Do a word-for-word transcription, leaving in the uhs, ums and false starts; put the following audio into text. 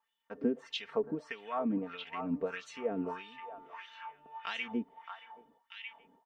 atât ce făcuse oamenilor din împărăția lui, a ridicat